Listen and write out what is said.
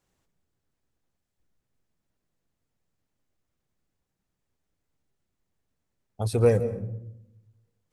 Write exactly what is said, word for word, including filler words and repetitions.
حاسبات.